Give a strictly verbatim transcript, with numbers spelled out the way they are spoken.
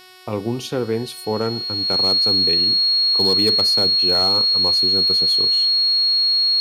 Alguns servents foren enterrats amb ell, com havia passat ja amb els seus antecessors.